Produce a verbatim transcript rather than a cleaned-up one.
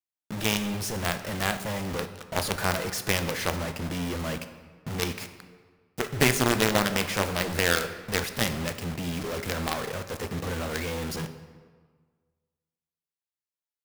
games and that and that thing, but also kind of expand what Shovel Knight can be and like make basically they want to make Shovel Knight their their thing that can be like their Mario that they can put in other games and